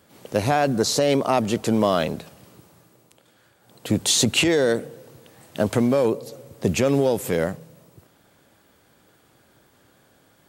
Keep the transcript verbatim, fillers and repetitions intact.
that had the same object in mind, to secure and promote the general welfare